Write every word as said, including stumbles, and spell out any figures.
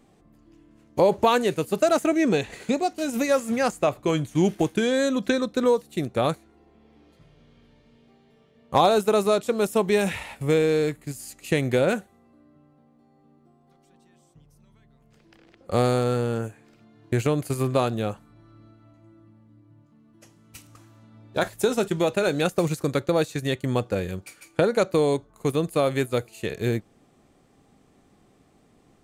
O panie, to co teraz robimy? Chyba to jest wyjazd z miasta w końcu, po tylu, tylu, tylu odcinkach. Ale zaraz zobaczymy sobie w księgę. Eee, bieżące zadania. Jak chcę zostać obywatelem miasta, muszę skontaktować się z niejakim Matejem. Helga to chodząca wiedza księ...